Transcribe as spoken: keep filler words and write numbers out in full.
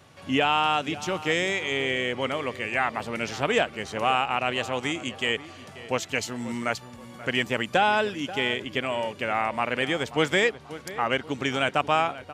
Y ha dicho que, eh, bueno, lo que ya más o menos se sabía, que se va a Arabia Saudí y que, pues, que es una experiencia vital y que, y que no queda más remedio después de haber cumplido una etapa